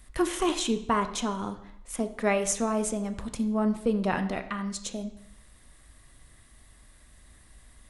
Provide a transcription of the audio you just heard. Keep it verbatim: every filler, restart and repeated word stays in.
"Confess, you bad child," said Grace, rising and putting one finger under Anne's chin.